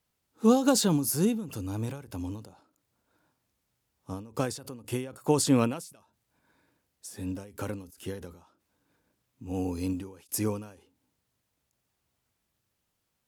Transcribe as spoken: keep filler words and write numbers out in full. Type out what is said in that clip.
我が社も随分と舐められたものだ。あの会社との契約更新はなしだ。先代からの付き合いだが、もう遠慮は必要ない。